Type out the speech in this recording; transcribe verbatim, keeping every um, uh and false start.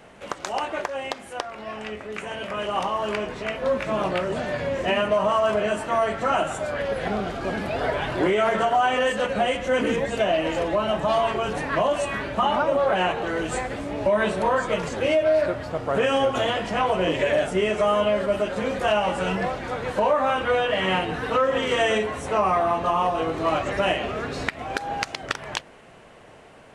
Walk of Fame ceremony presented by the Hollywood Chamber of Commerce and the Hollywood Historic Trust. We are delighted to pay tribute today to one of Hollywood's most popular actors for his work in theater, film, and television, as he is honored with the two thousand four hundred thirty-eighth star on the Hollywood Walk of Fame.